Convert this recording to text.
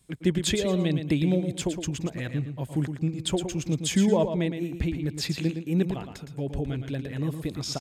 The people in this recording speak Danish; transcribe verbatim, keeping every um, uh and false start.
debuterede med en demo i to tusind og atten og fulgte den i to tusind og tyve op med en E P med titlen Indebrændt, hvorpå man blandt andet finder